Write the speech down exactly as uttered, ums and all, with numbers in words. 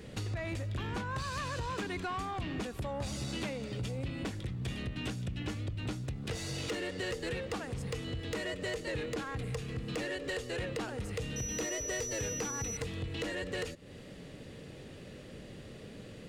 Baby, I'd already gone before. Hey, hey. Did it, did it, did it, policy. Did it, did it, did it, body. Did it, did it, did it, policy. Did it, did it, did it, body. Did it, did it.